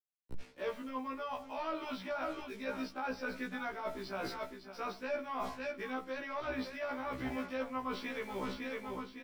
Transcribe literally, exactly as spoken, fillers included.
Ευγνωμονώ όλους για, για τη στάση σας και την αγάπη σας. Σας στέλνω την απεριόριστη αγάπη μου και ευγνωμοσύνη μου.